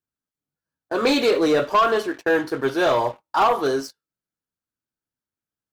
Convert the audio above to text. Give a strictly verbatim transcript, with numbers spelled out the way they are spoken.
Immediately upon his return to Brazil, Alves